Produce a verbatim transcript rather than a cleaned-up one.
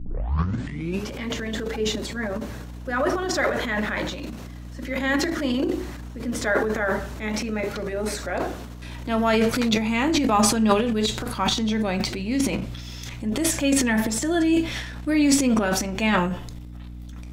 To enter into a patient's room, we always want to start with hand hygiene. So if your hands are clean, we can start with our antimicrobial scrub. Now while you've cleaned your hands, you've also noted which precautions you're going to be using. In this case, in our facility, we're using gloves and gown.